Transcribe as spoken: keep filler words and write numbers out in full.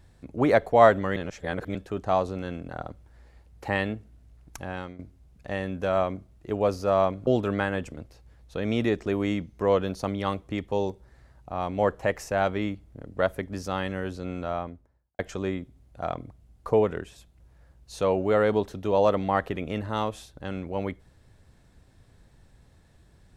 We acquired Marine Oceanic in two thousand ten, um, and um, it was um, older management. So immediately we brought in some young people, uh, more tech-savvy, uh, graphic designers, and um, actually um, coders. So we are able to do a lot of marketing in-house, and when we